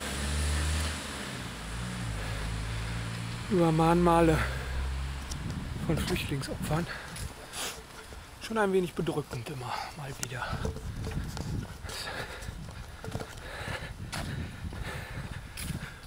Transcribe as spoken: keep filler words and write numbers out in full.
über Mahnmale von Flüchtlingsopfern. Schon ein wenig bedrückend immer mal wieder.